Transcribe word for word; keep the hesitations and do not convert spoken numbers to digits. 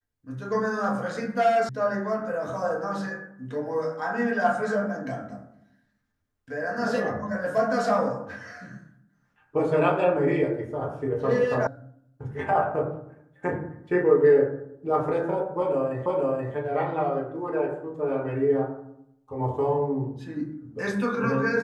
Me estoy comiendo unas fresitas, tal y cual, pero joder, no sé. Como a mí las fresas me encantan. Pero no sé, como Bueno, que le falta sabor. pues será de Almería, quizás, si le Sí, falta no, sabor. Claro. Sí, porque la fresa, bueno, en- bueno, en general la verdura y fruta de Almería, como son sí. Esto creo que de, es